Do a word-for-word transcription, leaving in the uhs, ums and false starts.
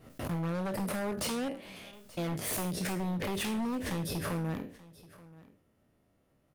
I'm really looking forward to it. And thank you for being patient with me. Thank you for